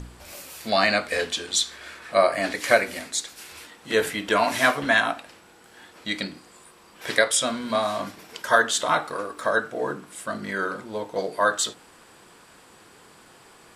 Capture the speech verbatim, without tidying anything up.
line up edges uh, and to cut against. If you don't have a mat, you can pick up some uh, cardstock or cardboard from your local art supply.